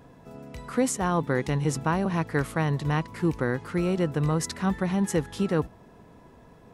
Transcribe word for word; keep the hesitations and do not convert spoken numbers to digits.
Chris Albert and his biohacker friend Matt Cooper created the most comprehensive keto